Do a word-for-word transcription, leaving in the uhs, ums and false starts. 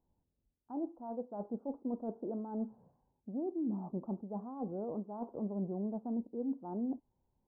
Eines Tages sagt die Fuchsmutter zu ihrem Mann: »Jeden Morgen kommt dieser Hase und sagt unseren Jungen, dass er mich irgendwann